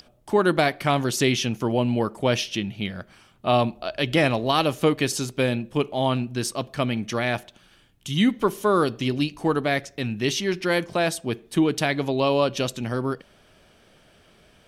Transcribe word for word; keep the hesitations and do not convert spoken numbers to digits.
quarterback conversation for one more question here. Um, again, a lot of focus has been put on this upcoming draft. Do you prefer the elite quarterbacks in this year's draft class with Tua Tagovailoa, Justin Herbert?